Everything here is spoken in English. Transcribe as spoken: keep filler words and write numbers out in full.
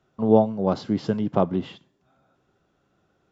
Wong was recently published.